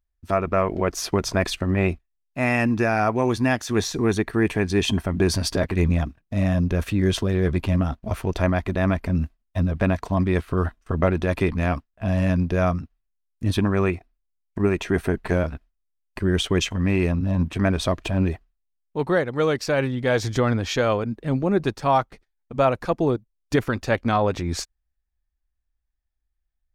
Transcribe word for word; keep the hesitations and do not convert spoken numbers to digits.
thought about what's what's next for me. And uh, what was next was was a career transition from business to academia. And a few years later, I became a, a full-time academic, and, and I've been at Columbia for, for about a decade now. And um, it's been a really, really terrific uh, career switch for me and, and tremendous opportunity. Well, great. I'm really excited you guys are joining the show, and, and wanted to talk about a couple of different technologies.